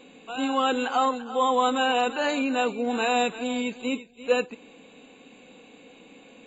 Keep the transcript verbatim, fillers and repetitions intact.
والأرض وما بينهما في ستة